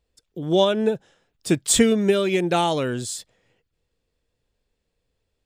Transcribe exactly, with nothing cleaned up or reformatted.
one to two million dollars